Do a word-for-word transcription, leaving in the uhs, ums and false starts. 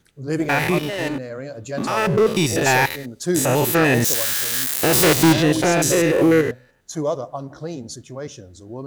living in an unclean area, a Gentile, also in the tomb, also unclean, two other unclean situations, a woman